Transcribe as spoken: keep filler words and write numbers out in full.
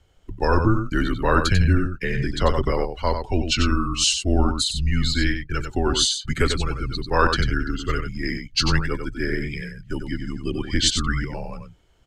a barber, there's a bartender, and they talk about pop culture, sports, music, and of course, because one of them is a bartender, there's going to be a drink of the day, and they'll give you a little history on